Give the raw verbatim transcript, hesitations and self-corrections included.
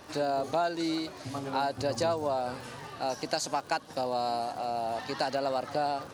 ada Bali, ada Jawa, kita sepakat bahwa kita adalah warga